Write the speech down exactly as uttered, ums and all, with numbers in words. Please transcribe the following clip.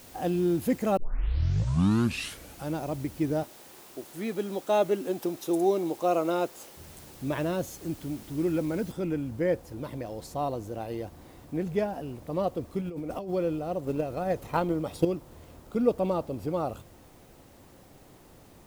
الفكرة أنا أربي كذا، وفي بالمقابل أنتم تسوون مقارنات مع ناس. أنتم تقولون لما ندخل البيت المحمي أو الصالة الزراعية نلقى الطماطم كله من أول الأرض لغاية حامل المحصول كله طماطم ثمار.